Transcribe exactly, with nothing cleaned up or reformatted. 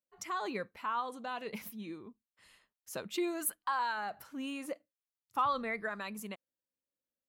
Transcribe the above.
Tell your pals about it if you so choose. Uh, please follow Merry Go Round Magazine